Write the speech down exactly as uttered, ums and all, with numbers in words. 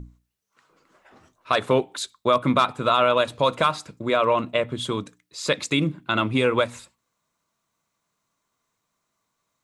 Hi folks, welcome back to the R L S podcast. We are on episode sixteen and I'm here with...